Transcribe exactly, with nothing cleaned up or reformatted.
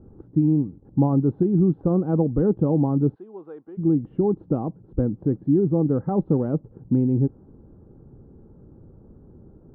Mondesi, whose son Adalberto Mondesi was a big league shortstop, spent six years under house arrest, meaning his